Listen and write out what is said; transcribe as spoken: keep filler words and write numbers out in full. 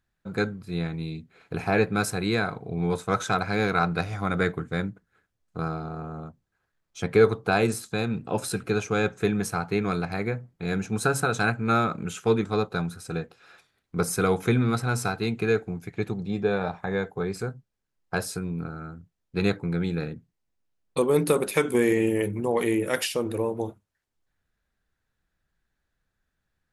بجد يعني الحياة رتمها سريع، وما بتفرجش على حاجة غير على الدحيح وانا باكل، فاهم؟ ف عشان كده كنت عايز، فاهم، افصل كده شوية بفيلم ساعتين ولا حاجة، يعني مش مسلسل عشان عارف ان انا مش فاضي الفترة بتاع المسلسلات. بس لو فيلم مثلا ساعتين كده يكون فكرته جديدة، حاجة كويسة، حاسس ان آه، الدنيا تكون جميلة يعني. طب انت بتحب نوع ايه، اكشن، دراما؟